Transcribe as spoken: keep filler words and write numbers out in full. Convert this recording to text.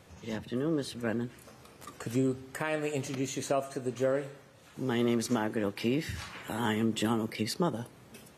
Good afternoon, Mister Brennan. Could you kindly introduce yourself to the jury? My name is Margaret O'Keefe. I am John O'Keefe's mother.